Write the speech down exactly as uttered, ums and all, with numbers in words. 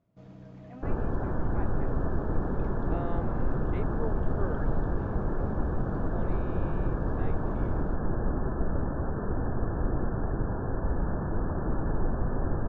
And when do you start the podcast? Um, April first, twenty nineteen.